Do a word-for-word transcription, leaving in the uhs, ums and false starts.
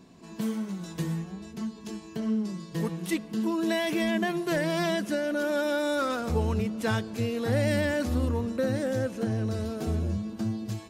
உச்சிக்குள்ள கிடந்த சனா போனி சாக்கில சுருண்ட சனா